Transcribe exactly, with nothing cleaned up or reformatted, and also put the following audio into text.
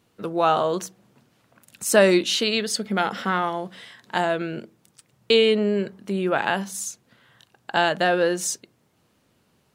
the world. So she was talking about how um, in the U S uh, there was